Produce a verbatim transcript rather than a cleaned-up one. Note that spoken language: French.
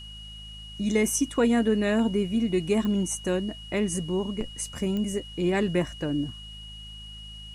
Il est citoyen d'honneur des villes de Germiston, Hillsborough, Springs et Alberton.